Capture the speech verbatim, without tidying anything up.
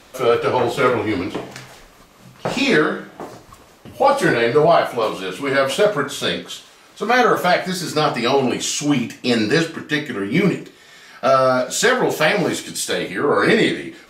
uh, to hold several humans. Here, what's her name? The wife loves this. We have separate sinks. As a matter of fact, this is not the only suite in this particular unit. Uh, several families could stay here, or any of these.